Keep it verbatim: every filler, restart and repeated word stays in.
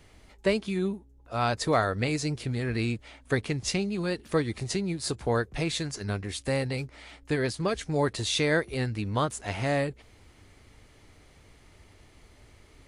Thank you uh, to our amazing community for continue for your continued support, patience, and understanding. There is much more to share in the months ahead.